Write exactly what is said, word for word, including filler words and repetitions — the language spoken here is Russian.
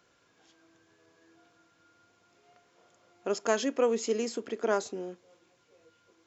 расскажи про василису прекрасную